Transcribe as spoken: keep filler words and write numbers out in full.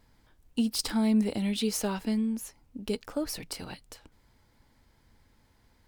Each time the energy softens, get closer to it.